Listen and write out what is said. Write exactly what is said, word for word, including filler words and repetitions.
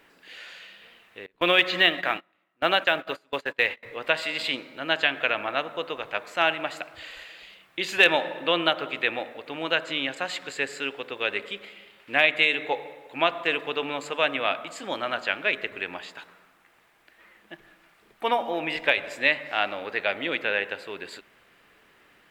このいちねんかん、ななちゃんと過ごせて、私自身、ななちゃんから学ぶことがたくさんありました。いつでも、どんな時でもお友達に優しく接することができ、泣いている子、困っている子どものそばにはいつもななちゃんがいてくれました。この短いですね、あのお手紙をいただいたそうです。